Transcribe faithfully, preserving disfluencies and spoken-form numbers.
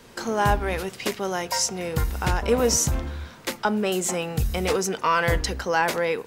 Collaborate with people like Snoop. Uh, it was amazing, and it was an honor to collaborate